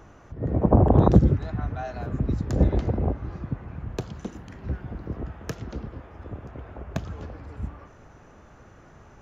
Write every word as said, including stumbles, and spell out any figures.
هم بعد از